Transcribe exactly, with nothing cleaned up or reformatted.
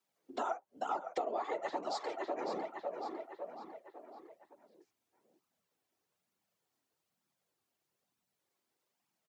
ده ده اكتر واحد اخد اوسكار اخد اوسكار اخد اوسكار